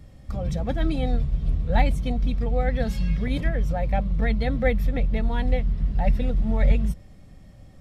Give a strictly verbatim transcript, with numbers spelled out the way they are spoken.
culture. But I mean, light-skinned people were just breeders. Like I bred them bred to make them one day. I feel look more eggs.